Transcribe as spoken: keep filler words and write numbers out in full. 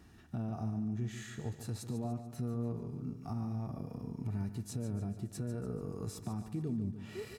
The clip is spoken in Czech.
a můžeš odcestovat a vrátit se, vrátit se zpátky domů.